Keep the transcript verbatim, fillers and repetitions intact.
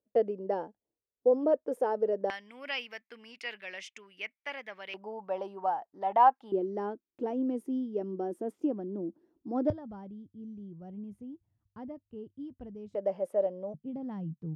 ಬೆಟ್ಟದಿಂದ ಒಂಬತ್ತು ಸಾವಿರದ ನೂರ ಐವತ್ತು ಮೀಟರ್ಗಳಷ್ಟು ಎತ್ತರದವರೆಗೂ ಬೆಳೆಯುವ ಲಡಾಖಿಯೆಲ್ಲ ಕ್ಲೈಮೆಸಿ ಎಂಬ ಸಸ್ಯವನ್ನು ಮೊದಲ ಬಾರಿ ಇಲ್ಲಿ ವರ್ಣಿಸಿ ಅದಕ್ಕೆ ಈ ಪ್ರದೇಶದ ಹೆಸರನ್ನು ಇಡಲಾಯಿತು.